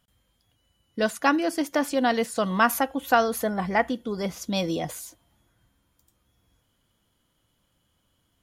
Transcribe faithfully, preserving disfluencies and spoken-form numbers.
Los cambios estacionales son más acusados en las latitudes medias.